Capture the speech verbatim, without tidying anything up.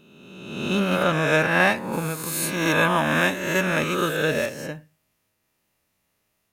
ignorano per me come possibile nome del medico svedese.